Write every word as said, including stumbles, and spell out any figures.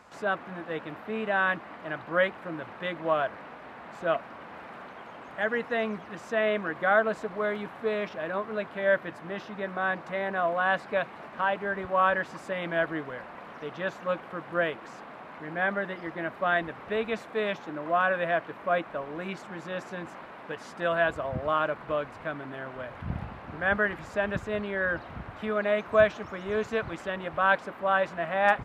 something that they can feed on, and a break from the big water. So everything the same regardless of where you fish. I don't really care if it's Michigan, Montana, Alaska, high dirty water, it's the same everywhere. They just look for breaks. Remember that you're going to find the biggest fish in the water that have to fight the least resistance, but still has a lot of bugs coming their way. Remember, if you send us in your Q and A question, if we use it, we send you a box of flies and a hat.